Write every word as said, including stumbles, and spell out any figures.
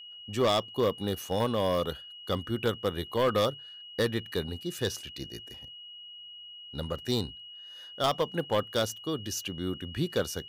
جو آپ کو اپنے فون اور کمپیوٹر پر ریکارڈ اور ایڈٹ کرنے کی فیسلٹی دیتے ہیں۔ نمبر تین، آپ اپنے پوڈ کاسٹ کو ڈسٹریبیوٹ بھی کر سکتے